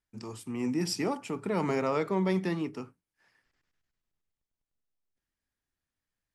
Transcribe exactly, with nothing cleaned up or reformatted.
dos mil dieciocho creo, me gradué con veinte añitos.